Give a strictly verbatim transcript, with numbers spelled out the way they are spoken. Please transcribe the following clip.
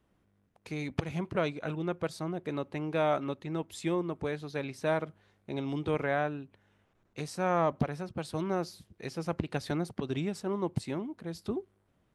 que, por ejemplo, hay alguna persona que no tenga, no tiene opción, no puede socializar en el mundo real. Esa, para esas personas, esas aplicaciones podría ser una opción, ¿crees tú?